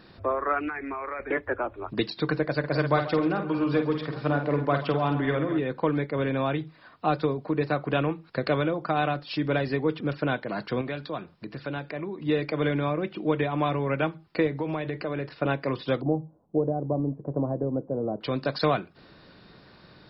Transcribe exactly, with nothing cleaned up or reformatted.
ባወራና የማወራ ቤት ተቃጥሏል። ግጭቱ ከተቀሰቀሰባቸውና ብዙ ዜጎች ከተፈናቀሉባቸው አንዱ የሆነው የኮልሜ ቀበሌ ነዋሪ አቶ ኩዴታ ኩዳኖም ከቀበሌው ከአራት ሺህ በላይ ዜጎች መፈናቀላቸውን ገልጿል። የተፈናቀሉ የቀበሌው ነዋሪዎች ወደ አማሮ ወረዳ ከጎማይደ ቀበሌ ተፈናቀሉት ደግሞ ወደ አርባ ምንጭ ከተማ ሄደው መጠለላቸውን ጠቅሰዋል።